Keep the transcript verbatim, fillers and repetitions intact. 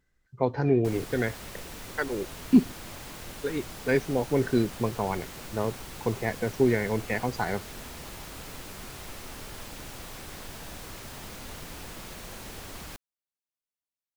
เขาธนูนี่ใช่ไหมธนูแล้วอีกแล้วสโมกมันคือมังกรอ่ะแล้วคนแคะจะสู้ยังไงคนแคะเขาสายแบบ